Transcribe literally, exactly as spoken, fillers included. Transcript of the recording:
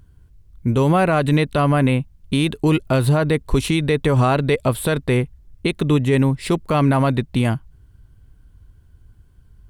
ਦੋਵਾਂ ਰਾਜਨੇਤਾਵਾਂ ਨੇ ਈਦ ਉਲ ਅਜ਼ਹਾ ਦੇ ਖੁਸ਼ੀ ਦੇ ਤਿਉਹਾਰ ਦੇ ਅਵਸਰ ਤੇ ਇੱਕ ਦੂਜੇ ਨੂੰ ਸ਼ੁਭਕਾਮਨਾਵਾਂ ਦਿੱਤੀਆਂ।